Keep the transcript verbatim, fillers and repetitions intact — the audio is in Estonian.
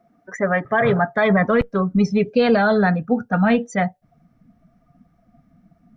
vaid parimat taimetoitu, mis viib keele alla nii puhta maitse